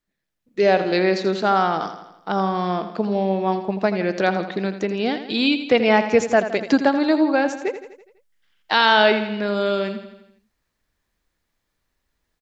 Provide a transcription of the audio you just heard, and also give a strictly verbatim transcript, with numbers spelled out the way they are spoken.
de darle besos a, a como a un compañero de trabajo que uno tenía y tenía que estar... pe- ¿Tú también lo jugaste? Ay, no.